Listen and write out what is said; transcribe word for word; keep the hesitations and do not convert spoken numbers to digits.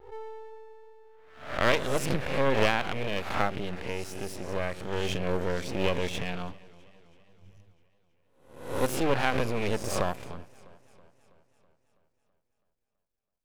Alright, let's compare that. I'm going to copy and paste this exact version over to the other channel. Let's see what happens when we hit the soft one.